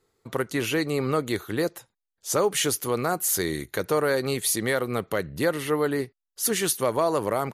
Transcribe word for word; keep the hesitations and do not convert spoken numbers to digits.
На протяжении многих лет сообщество наций, которое они всемерно поддерживали, существовало в рамках